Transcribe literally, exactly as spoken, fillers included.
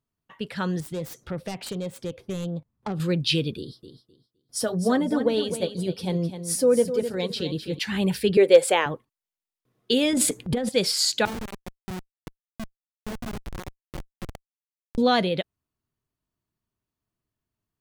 becomes this perfectionistic thing of rigidity. So, so one of the one ways, of the ways that you can, can sort of differentiate, differentiate if you're trying to figure this out is, does this start flooded